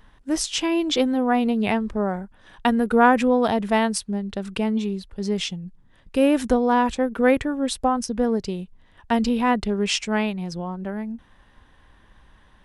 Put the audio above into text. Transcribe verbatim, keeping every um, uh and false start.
This change in the reigning emperor and the gradual advancement of Genji's position gave the latter greater responsibility, and he had to restrain his wandering.